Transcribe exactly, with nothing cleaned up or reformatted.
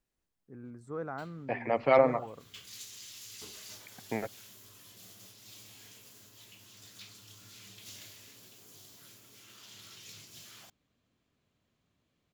الذوق العام احنا فعلا بيتدهور. احنا